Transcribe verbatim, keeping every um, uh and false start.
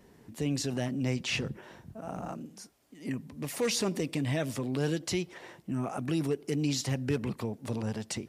things of that nature. Um, you know, before something can have validity, you know, I believe it needs to have biblical validity.